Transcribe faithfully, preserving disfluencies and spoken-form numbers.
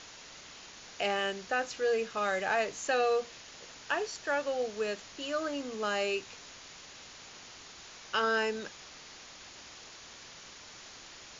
And that's really hard. I so I struggle with feeling like I'm